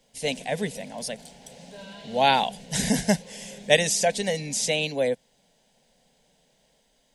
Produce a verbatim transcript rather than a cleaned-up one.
think everything. I was like, wow. That is such an insane way of